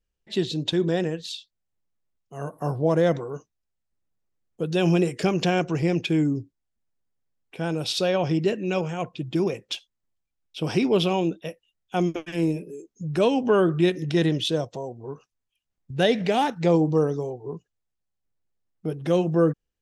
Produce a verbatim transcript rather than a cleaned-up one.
just in two minutes or, or whatever. But then when it come time for him to kind of sell, he didn't know how to do it. So he was on, I mean, Goldberg didn't get himself over. They got Goldberg over, but Goldberg